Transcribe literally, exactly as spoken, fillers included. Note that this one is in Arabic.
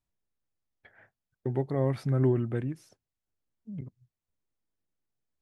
وبكرة أرسنال والباريس.